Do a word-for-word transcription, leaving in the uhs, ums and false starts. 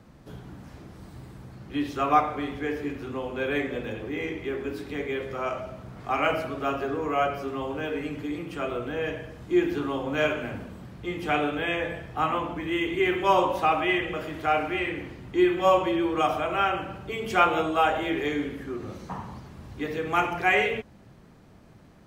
Rizavak Vijvesi Zunone, Yevgutskegeta, Aratsmudadelu, Ratsunoner, Inca Inchalane, Irzunonerne, Inchalane, Anokbiri, Irmo, Savin, Machitarvin, Irmo, Biurahanan, Inchallah, Ir Eutuna. Yet a Markai.